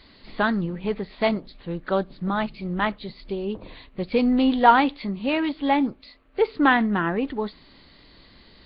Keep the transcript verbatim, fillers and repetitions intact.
Son, you hither sent through God's might and majesty, that in me light and here is lent. This man married was